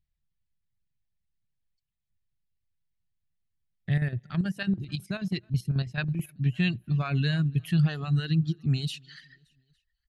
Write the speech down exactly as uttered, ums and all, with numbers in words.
Evet ama sen iflas etmişsin mesela, Büs- bütün varlığın, bütün hayvanların gitmiş.